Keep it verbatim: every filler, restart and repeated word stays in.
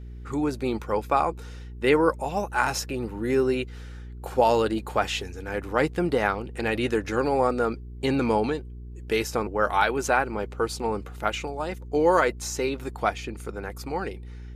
who was being profiled, they were all asking really quality questions, and I'd write them down and I'd either journal on them in the moment based on where I was at in my personal and professional life, or I'd save the question for the next morning.